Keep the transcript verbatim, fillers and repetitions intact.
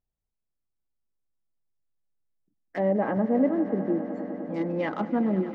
آه لا، انا غالبا في البيت. يعني اصلا